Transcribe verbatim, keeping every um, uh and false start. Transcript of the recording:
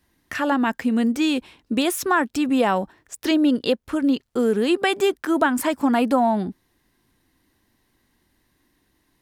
खालामाखैमोन दि बे smart टिभिआव streaming एपफोरनि ओरैबायदि गोबां सायख'नाय दं।